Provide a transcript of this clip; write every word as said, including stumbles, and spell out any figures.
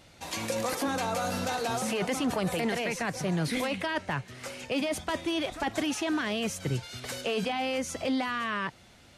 siete cincuenta y tres. Se nos fue Cata. Se nos fue Cata. Ella es Patri- Patricia Maestre. Ella es la